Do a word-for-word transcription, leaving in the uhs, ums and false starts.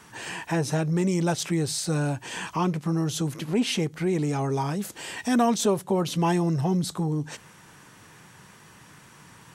has had many illustrious uh, entrepreneurs who've reshaped really our life, and also, of course, my own homeschool.